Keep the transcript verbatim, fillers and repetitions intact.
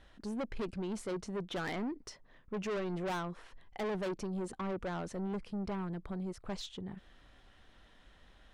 does the pygmy say to the giant?" rejoined Ralph, elevating his eyebrows and looking down upon his questioner.